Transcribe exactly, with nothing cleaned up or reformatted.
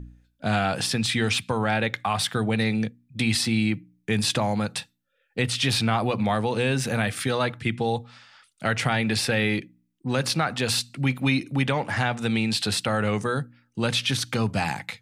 uh, since your sporadic Oscar-winning D C installment. It's just not what Marvel is, and I feel like people are trying to say, let's not just we we we don't have the means to start over. Let's just go back.